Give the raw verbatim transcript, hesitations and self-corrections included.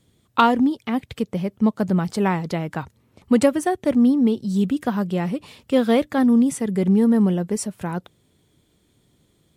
Army act के तहत मुकदमा चलाया जाएगा। मुजवजा तरमीम में ये भी कहा गया है कि गैर कानूनी सरगर्मियों में मुलव्वस अफराद